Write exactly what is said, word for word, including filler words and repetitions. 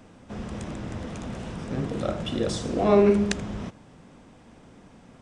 Sample.ps one.